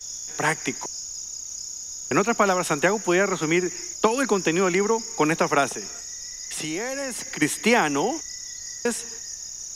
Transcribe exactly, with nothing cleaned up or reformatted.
práctico. En otras palabras, Santiago podía resumir todo el contenido del libro con esta frase: si eres cristiano,